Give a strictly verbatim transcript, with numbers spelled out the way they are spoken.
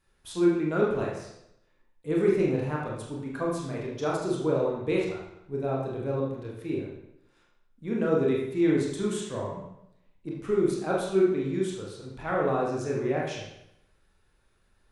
Absolutely no place. Everything that happens would be consummated just as well and better without the development of fear. You know that if fear is too strong, it proves absolutely useless and paralyzes every action.